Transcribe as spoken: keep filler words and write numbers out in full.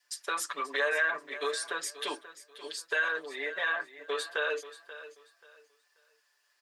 Gustas, colombiana, me gustas tú. Gustas, Virginia, me gustas.